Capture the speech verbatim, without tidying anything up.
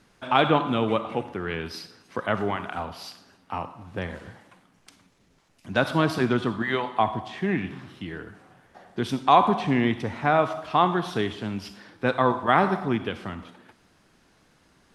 I don't know what hope there is for everyone else out there. And that's why I say there's a real opportunity here. There's an opportunity to have conversations that are radically different